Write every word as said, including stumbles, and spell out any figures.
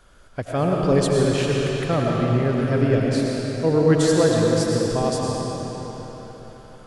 I found a place where the ship could come and be near the heavy ice, over which sledging is still possible.